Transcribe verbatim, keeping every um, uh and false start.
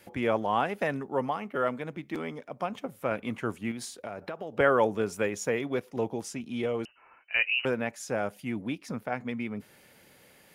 Be Alive. And reminder, I'm going to be doing a bunch of uh, interviews, uh, double-barreled, as they say, with local C E Os for the next uh, few weeks. In fact, maybe even